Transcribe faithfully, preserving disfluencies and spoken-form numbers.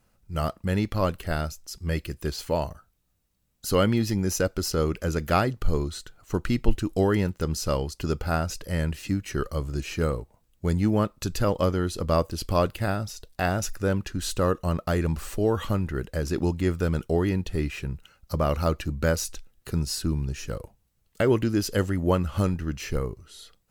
Not many podcasts make it this far. So I'm using this episode as a guidepost for people to orient themselves to the past and future of the show. When you want to tell others about this podcast, ask them to start on item four hundred, as it will give them an orientation about how to best consume the show. I will do this every one hundred shows.